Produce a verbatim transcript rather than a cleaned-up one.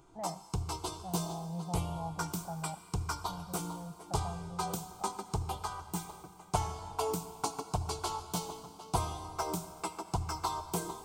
ね、あの日本の物価の分類した感じですか。